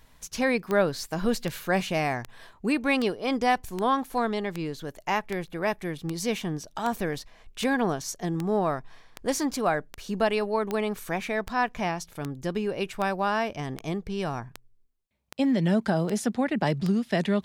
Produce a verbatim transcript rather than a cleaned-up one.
It's Terry Gross, the host of Fresh Air. We bring you in-depth, long-form interviews with actors, directors, musicians, authors, journalists, and more. Listen to our Peabody Award-winning Fresh Air podcast from W H Y Y and N P R. In the NoCo is supported by Blue Federal